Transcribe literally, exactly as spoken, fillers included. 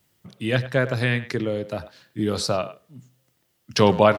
iäkkäitä henkilöitä, jossa Joe Biden